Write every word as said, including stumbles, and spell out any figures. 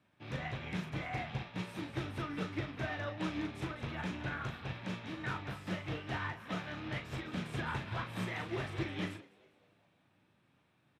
Whiskey is